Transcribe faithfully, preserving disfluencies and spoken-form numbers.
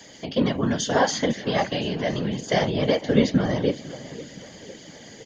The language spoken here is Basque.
Ekin egun osoa selfieak egiten ibiltzeari ere turismo deritzo.